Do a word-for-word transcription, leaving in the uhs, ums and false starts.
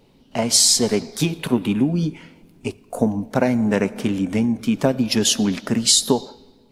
essere dietro di Lui e comprendere che l'identità di Gesù il Cristo